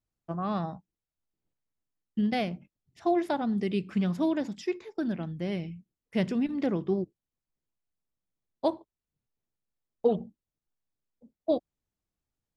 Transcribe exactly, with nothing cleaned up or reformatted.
잖아. 근데 서울 사람들이 그냥 서울에서 출퇴근을 한대. 그냥 좀 힘들어도. 어? 어, 어,